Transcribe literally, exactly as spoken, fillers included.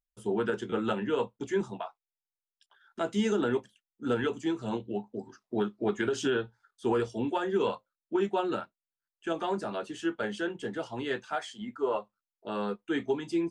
所谓的这个冷热不均衡吧。那第一个冷热冷热不均衡，我我我我觉得是所谓的宏观热、微观冷。就像刚刚讲的，其实本身整车行业它是一个呃对国民经